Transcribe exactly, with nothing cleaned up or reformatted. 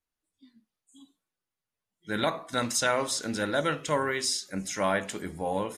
They locked themselves in their laboratories and tried to evolve